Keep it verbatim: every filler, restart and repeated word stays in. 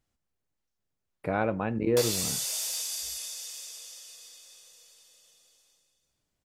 Cara, maneiro, mano.